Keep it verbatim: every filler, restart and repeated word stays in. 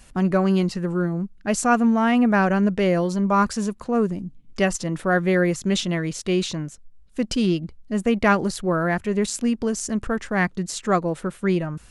On going into the room, I saw them lying about on the bales and boxes of clothing, destined for our various missionary stations, fatigued, as they doubtless were after their sleepless and protracted struggle for freedom.